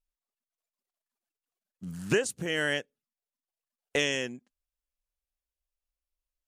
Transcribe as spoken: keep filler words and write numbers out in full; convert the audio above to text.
this parent and